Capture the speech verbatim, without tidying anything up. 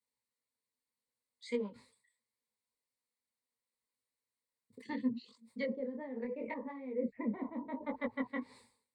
Sí. Yo quiero saber de qué casa eres.